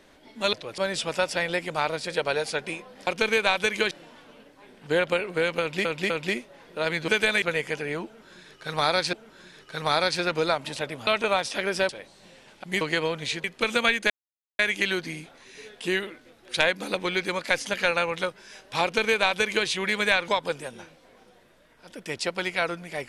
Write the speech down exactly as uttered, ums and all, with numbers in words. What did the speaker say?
मला स्वतः सांगितलं की महाराष्ट्राच्या भल्यासाठी तर ते दादर किंवा वेळ वेळ पडली पडली तर आम्ही दुसऱ्या त्यांना पण एकत्र येऊ, कारण महाराष्ट्र कारण महाराष्ट्राचं भलं आमच्यासाठी. मला वाटतं राज ठाकरे साहेब आहे, आम्ही दोघे भाऊ निश्चित इथपर्यंत माझी तयारी केली होती की साहेब मला बोलले होते मग कसलं करणार, म्हटलं फार तर ते दादर किंवा शिवडीमध्ये अडकू आपण त्यांना. आता त्याच्या पलीकडे काढून मी काय